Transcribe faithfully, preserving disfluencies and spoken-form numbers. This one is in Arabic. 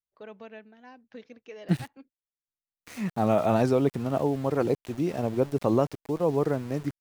كرة برّه الملعب، غير كده لأ. أنا أنا عايز أقول لِك إن أنا أول مرّة لعبت بيه، أنا بجد طلّعت الكورة برّه النادي